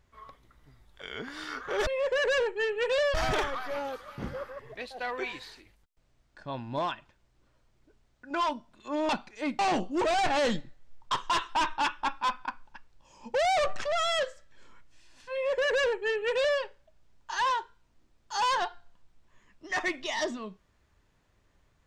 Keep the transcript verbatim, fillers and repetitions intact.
Oh Mister Easy. Come on. No. Uh, oh way. Oh, close. Ah, ah. Nergasm.